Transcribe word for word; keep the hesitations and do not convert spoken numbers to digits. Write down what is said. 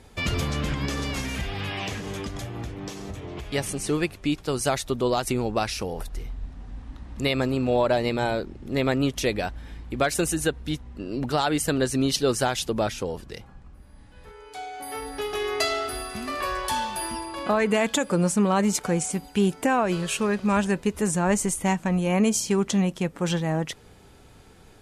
Ja sam se uvijek pitao zašto dolazimo baš ovdje. Nema ni mora, nema, nema ničega. I baš sam se zapit... u glavi sam razmišljao zašto baš ovdje. Ovaj dečak, odnosno mladić koji se pitao i još uvijek možda pita, zove se Stefan Jenić i učenik je Požarevačke